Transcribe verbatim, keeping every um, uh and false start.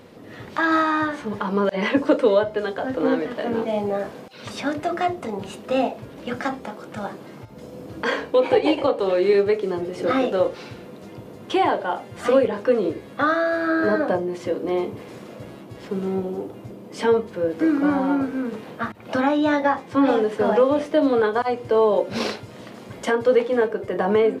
ああ、そう、あ、まだやること終わってなかったなみたいな。みたいな。ショートカットにして良かったことはもっといいことを言うべきなんでしょうけど、はい、ケアがすごい楽になったんですよね。はい、そのシャンプーとか、あ、ドライヤーがそうなんですよ。どうしても長いとちゃんとできなくてダメ